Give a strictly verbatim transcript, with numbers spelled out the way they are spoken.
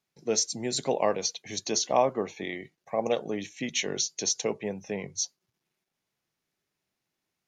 lists musical artists whose discography prominently features dystopian themes.